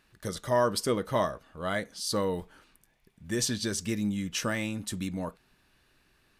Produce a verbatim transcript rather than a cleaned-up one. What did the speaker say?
because a carb is still a carb, right? So this is just getting you trained to be more